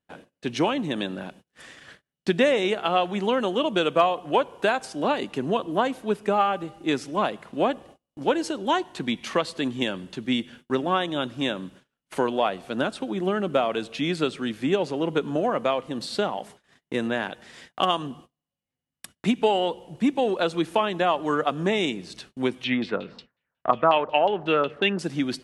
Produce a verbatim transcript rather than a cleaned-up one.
to join him in that. Today, uh, we learn a little bit about what that's like and what life with God is like. What, what is it like to be trusting him, to be relying on him for life? And that's what we learn about as Jesus reveals a little bit more about himself in that. Um, people, people, as we find out, were amazed with Jesus about all of the things that he was